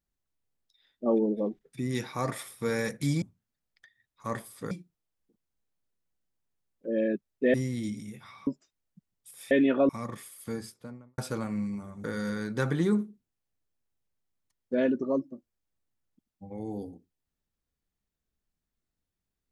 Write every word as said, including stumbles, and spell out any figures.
أول غلطة. في حرف إي. حرف إي. آه، في تاني غلطة. حرف استنى مثلا دبليو. ثالث غلطة. أوه.